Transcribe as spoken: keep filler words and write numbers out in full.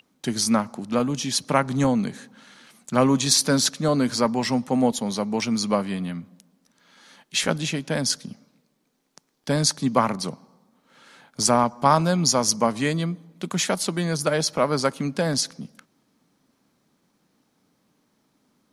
tych znaków, dla ludzi spragnionych, dla ludzi stęsknionych za Bożą pomocą, za Bożym zbawieniem. I świat dzisiaj tęskni. Tęskni bardzo. Za Panem, za zbawieniem, tylko świat sobie nie zdaje sprawy, za kim tęskni.